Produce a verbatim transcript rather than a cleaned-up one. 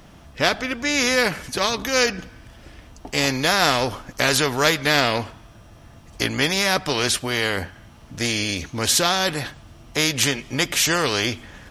Happy to be here. It's all good. And now, as of right now, in Minneapolis, where the Mossad agent Nick Shirley